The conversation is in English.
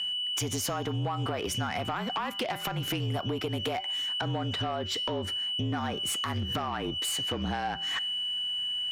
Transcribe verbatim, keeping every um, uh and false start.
to decide on one greatest night ever. I, I get a funny feeling that we're going to get a montage of nights and vibes from her.